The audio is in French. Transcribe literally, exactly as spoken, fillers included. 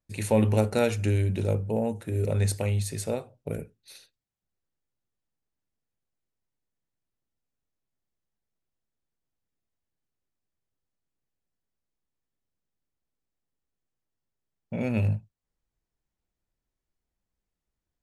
qui font le braquage de, de la banque euh, en Espagne, c'est ça? Ouais. Mhm.